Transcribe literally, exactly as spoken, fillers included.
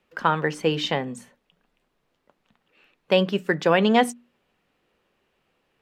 conversations. Thank you for joining us.